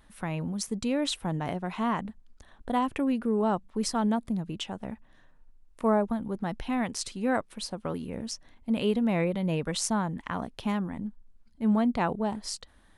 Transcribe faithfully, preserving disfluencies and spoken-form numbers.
frame was the dearest friend I ever had, but after we grew up, we saw nothing of each other, for I went with my parents to Europe for several years, and Ada married a neighbor's son, Alec Cameron, and went out west.